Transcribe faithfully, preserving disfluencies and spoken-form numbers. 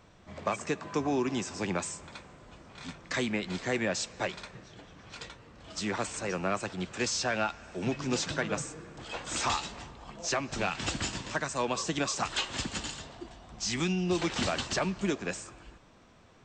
バスケットボールに注ぎます。いっかいめにかいめは失敗。じゅうはっさいの長崎にプレッシャーが重くのしかかります。さあジャンプが高さを増してきました。自分の武器はジャンプ力です。